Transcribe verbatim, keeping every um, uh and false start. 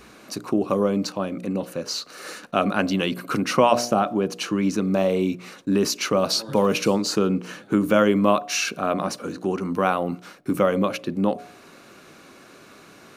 to call her own time in office. Um, and, you know, you can contrast that with Theresa May, Liz Truss, Boris Johnson, who very much, um, I suppose Gordon Brown, who very much did not